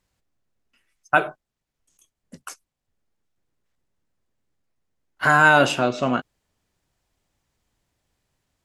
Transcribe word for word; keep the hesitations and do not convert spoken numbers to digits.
Ah, ah, ya, Soma.